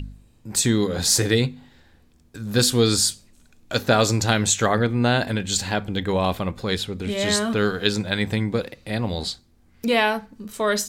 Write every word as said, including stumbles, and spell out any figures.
to a city. This was a thousand times stronger than that, and it just happened to go off on a place where there's yeah. just there isn't anything but animals. Yeah, forest